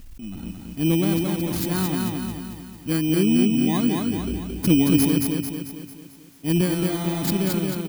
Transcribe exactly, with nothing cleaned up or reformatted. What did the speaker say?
In the left was sound, the new market towards it. And then, uh,